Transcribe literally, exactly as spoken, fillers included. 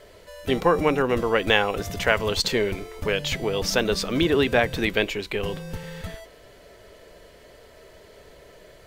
The important one to remember right now is the Traveler's Tune, which will send us immediately back to the Adventurers Guild.